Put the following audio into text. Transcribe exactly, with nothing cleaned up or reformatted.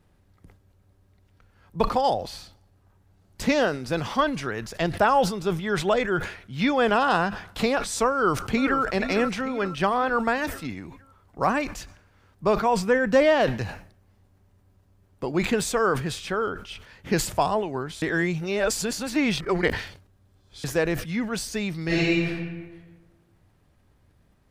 Because tens and hundreds and thousands of years later, you and I can't serve Peter and Andrew and John or Matthew, right? Because they're dead. But we can serve his church, his followers. Yes, this is easy. Is that if you receive me,